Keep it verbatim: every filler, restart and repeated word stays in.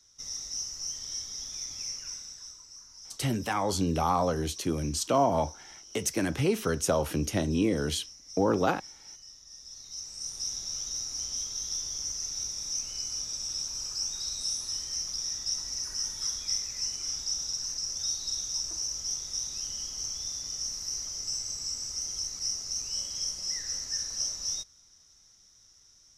ten thousand dollars to install, it's going to pay for itself in ten years or less.